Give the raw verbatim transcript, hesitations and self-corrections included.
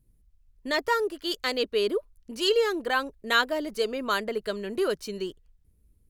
నతాంగ్కి అనే పేరు జీలియాంగ్రాంగ్ నాగాల జెమే మాండలికం నుండి వచ్చింది.